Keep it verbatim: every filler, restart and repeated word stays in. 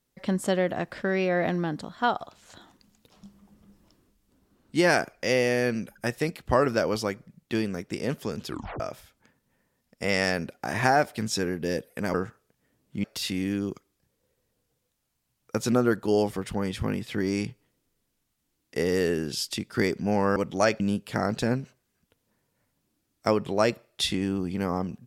considered a career in mental health. Yeah, and I think part of that was like doing like the influencer stuff. And I have considered it, and I you to that's another goal for twenty twenty-three is to create more. I would like unique content. I would like to, you know, I'm